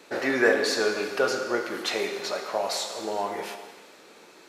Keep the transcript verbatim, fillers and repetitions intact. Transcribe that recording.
I do that is so that it doesn't rip your tape as I cross along. If